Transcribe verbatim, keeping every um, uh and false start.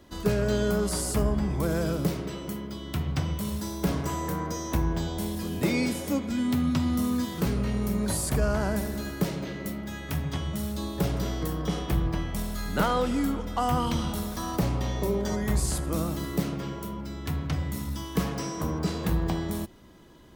There's somewhere beneath the blue, blue sky. Now you are a whisper